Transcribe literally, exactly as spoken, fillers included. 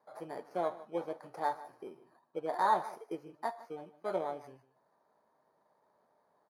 in itself was a catastrophe, but the ash is an excellent fertilizer.